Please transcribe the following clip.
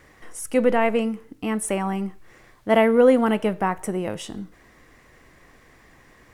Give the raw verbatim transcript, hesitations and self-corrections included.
scuba diving and sailing, that I really want to give back to the ocean.